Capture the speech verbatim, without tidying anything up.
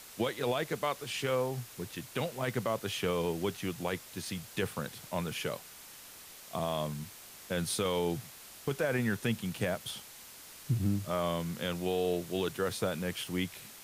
what you like about the show, what you don't like about the show, what you'd like to see different on the show. Um, and so put that in your thinking caps. Mm-hmm. Um, and we'll we'll address that next week.